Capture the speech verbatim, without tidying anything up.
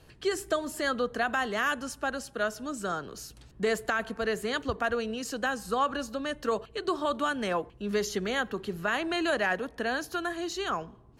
que estão sendo trabalhados para os próximos anos. Destaque, por exemplo, para o início das obras do metrô e do Rodoanel, investimento que vai melhorar o trânsito na região.